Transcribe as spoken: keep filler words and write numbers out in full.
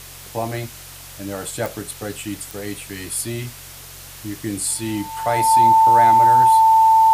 plumbing, and there are separate spreadsheets for H V A C. You can see pricing parameters